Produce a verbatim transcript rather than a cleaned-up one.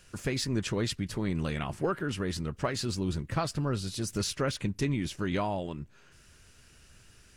facing the choice between laying off workers, raising their prices, losing customers. It's just the stress continues for y'all. And